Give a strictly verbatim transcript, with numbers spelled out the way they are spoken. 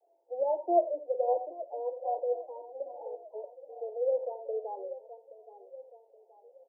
Water is the largest off-water fountain outlet in the Rio Grande Valley.